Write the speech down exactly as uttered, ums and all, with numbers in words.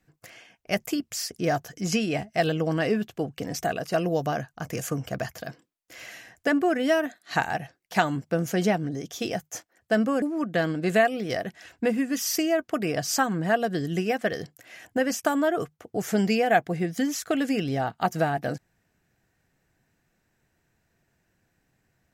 Ett tips är att ge eller låna ut boken istället. Jag lovar att det funkar bättre. Den börjar här, kampen för jämlikhet. Den börjar orden vi väljer med hur vi ser på det samhälle vi lever i. När vi stannar upp och funderar på hur vi skulle vilja att världen